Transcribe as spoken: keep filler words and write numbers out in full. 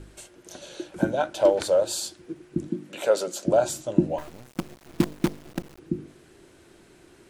And that tells us, because it's less than one,